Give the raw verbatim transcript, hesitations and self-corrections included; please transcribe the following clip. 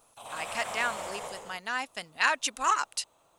I cut down the leaf with my knife and out you popped.